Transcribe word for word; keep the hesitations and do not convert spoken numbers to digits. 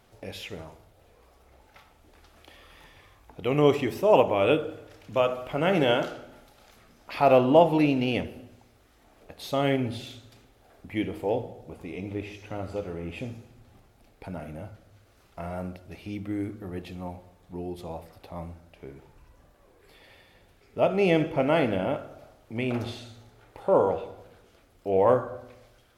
Israel. I don't know if you've thought about it, but Peninnah had a lovely name. It sounds beautiful with the English transliteration, Peninnah, and the Hebrew original rolls off the tongue too. That name, Peninnah, means pearl or